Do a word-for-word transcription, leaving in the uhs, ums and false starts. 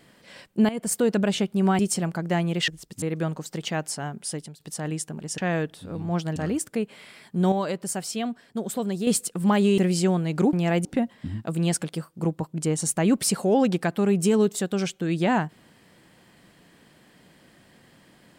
На это стоит обращать внимание родителям, когда они решают ребенку встречаться с этим специалистом или решают, mm-hmm. можно ли специалисткой, но это совсем, ну, условно, есть в моей интервизионной группе, не родители, mm-hmm. в нескольких группах, где я состою, психологи, которые делают все то же, что и я.